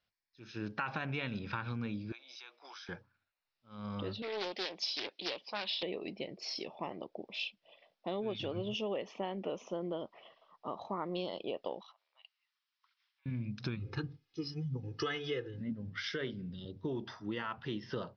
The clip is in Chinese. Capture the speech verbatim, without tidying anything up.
就是大饭店里发生的一个一些故事。嗯，对，就是有点奇，也算是有一点奇幻的故事。反正我觉得就是韦斯安德森的呃画面也都很美。嗯，对，他就是那种专业的那种摄影的构图呀、配色，